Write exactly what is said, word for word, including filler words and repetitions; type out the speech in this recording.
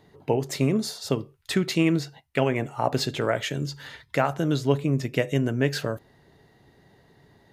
both teams. So two teams going in opposite directions. Gotham is looking to get in the mix for